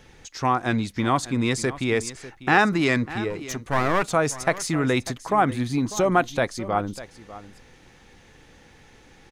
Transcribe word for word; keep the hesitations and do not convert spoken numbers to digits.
Try, and he's been asking the S A P S and the N P A to prioritize taxi-related crimes. We've seen so much taxi violence.